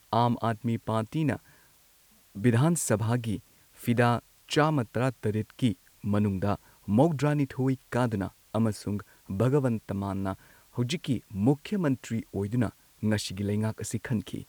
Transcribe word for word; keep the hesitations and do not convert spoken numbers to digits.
ꯑꯥꯝ ꯑꯥꯗꯃꯤ ꯄꯥꯔꯇꯤꯅ ꯕꯤꯙꯥꯟ ꯁꯚꯥꯒꯤ ꯐꯤꯗꯥ ꯆꯥꯝꯃ ꯇꯔꯥꯇꯔꯦꯠꯀꯤ ꯃꯅꯨꯡꯗ ꯃꯧꯗ꯭ꯔꯥꯅꯤꯊꯣꯏ ꯀꯥꯗꯨꯅ ꯑꯃꯁꯨꯡ ꯚꯒꯋꯟꯇ ꯃꯥꯟꯅ ꯍꯧꯖꯤꯛꯀꯤ ꯃꯨꯈ꯭ꯌ ꯃꯟꯇ꯭ꯔꯤ ꯑꯣꯏꯗꯨꯅ ꯉꯁꯤꯒꯤ ꯂꯩꯉꯥꯛ ꯑꯁꯤ ꯈꯟꯈꯤ꯫